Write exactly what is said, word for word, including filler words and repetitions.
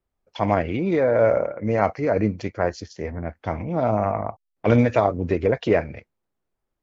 තමයි අ, මේ අපි ඩෙන්ටිටි ක්‍රයිසිස් එහෙම නැත්නම් අනන්‍යතා අර්බුදය කියලා කියන්නේ.